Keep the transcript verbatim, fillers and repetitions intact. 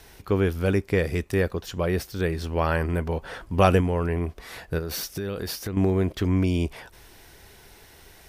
veliké hity, jako třeba Yesterday's Wine nebo Bloody Morning, Still is Still Moving to Me.